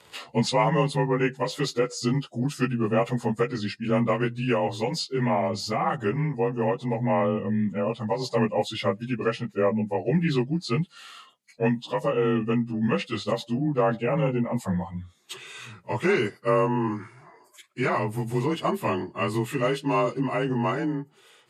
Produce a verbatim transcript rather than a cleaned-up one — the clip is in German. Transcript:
Und zwar haben wir uns mal überlegt, was für Stats sind gut für die Bewertung von Fantasy-Spielern. Da wir die ja auch sonst immer sagen, wollen wir heute nochmal ähm, erörtern, was es damit auf sich hat, wie die berechnet werden und warum die so gut sind. Und Raphael, wenn du möchtest, darfst du da gerne den Anfang machen. Okay, ähm, ja, wo, wo soll ich anfangen? Also vielleicht mal im Allgemeinen